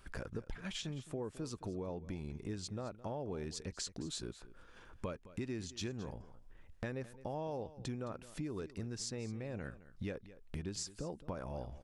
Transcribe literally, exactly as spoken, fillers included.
The passion for physical well-being is not always exclusive, but it is general. And if all do not feel it in the same manner, yet it is felt by all.